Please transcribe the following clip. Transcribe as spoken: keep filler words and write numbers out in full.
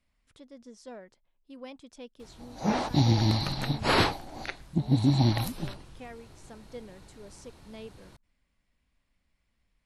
After the dessert, he went to take his usual carried some dinner to a sick neighbor.